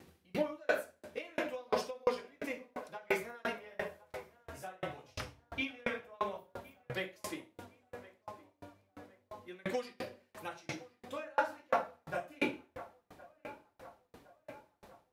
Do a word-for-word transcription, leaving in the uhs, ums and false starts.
I moj udarac, eventualno što može biti, da ga iznenadim je zadnji moć. Ili eventualno backspin. Jel me kužite? Znači, to je razlika da ti